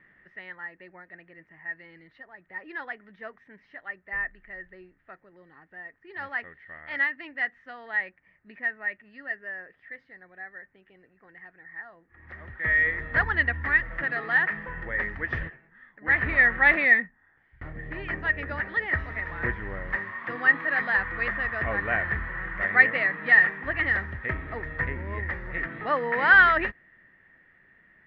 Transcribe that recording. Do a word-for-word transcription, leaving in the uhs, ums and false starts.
saying like they weren't gonna get into heaven and shit like that. You know, like the jokes and shit like that because they fuck with Lil Nas X. You know, that's like, so and I think that's so like because like you as a Christian or whatever thinking that you're going to heaven or hell. Okay. Someone in the front to the left. Wait, which? Right which here, one? right here. He is fucking going. Look at him. Okay, watch. Which way? The one to the left. Wait till it goes. Oh, back. left. Right, right there. Yes. Look at him. Hey. Oh. Hey. Hey. Whoa. Whoa. He